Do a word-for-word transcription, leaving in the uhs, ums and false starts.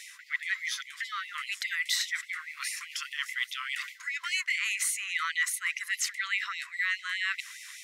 No, we don't. Every day. Probably the A C, honestly, because it's really hot where I live.